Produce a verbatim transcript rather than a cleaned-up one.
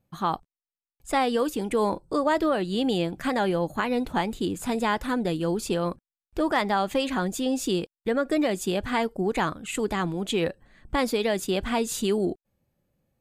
号。在游行中，厄瓜多尔移民看到有华人团体参加他们的游行，都感到非常惊喜，人们跟着节拍鼓掌、竖大拇指，伴随着节拍起舞。